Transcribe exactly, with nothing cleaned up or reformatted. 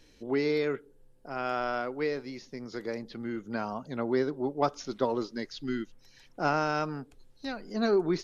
where uh, where these things are going to move now. You know, where what's the dollar's next move? Um, you know, you know, we